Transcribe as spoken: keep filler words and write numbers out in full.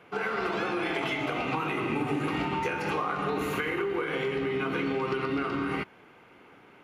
Their ability to keep the money moving. Death Clock will fade away and be nothing more than a memory.